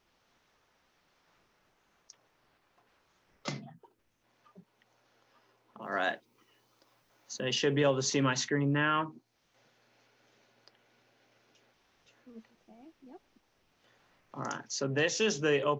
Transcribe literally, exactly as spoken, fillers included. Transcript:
All right. So you should be able to see my screen now. Okay. Yep. All right. So this is the open